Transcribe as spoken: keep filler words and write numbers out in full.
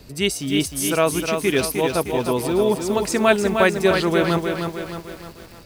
Здесь есть сразу четыре слота под о зэ у с максимальным поддерживаемым